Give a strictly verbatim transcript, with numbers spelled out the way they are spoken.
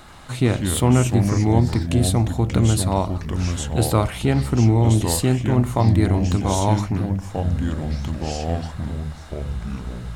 gee, sonder die vermoë om te kies om God te mishaag, is daar geen vermoë om die seën te ontvang deur hom te behaag nie.